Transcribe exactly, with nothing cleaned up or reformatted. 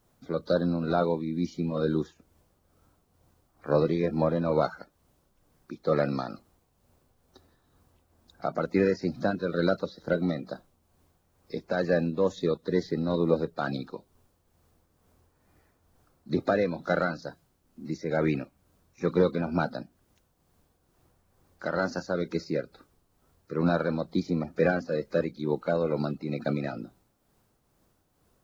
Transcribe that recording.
flotar en un lago vivísimo de luz. Rodríguez Moreno baja, pistola en mano. A partir de ese instante el relato se fragmenta. Estalla en doce o trece nódulos de pánico. Disparemos, Carranza, dice Gavino. Yo creo que nos matan. Carranza sabe que es cierto, pero una remotísima esperanza de estar equivocado lo mantiene caminando.